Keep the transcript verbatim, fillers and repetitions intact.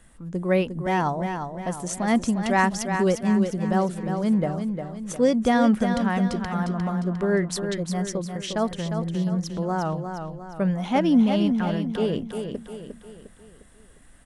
of the great bell, as the slanting drafts blew it in through the belfry window, slid down from time to time among the birds which had nestled for shelter in the beams below. From the heavy main outer gate,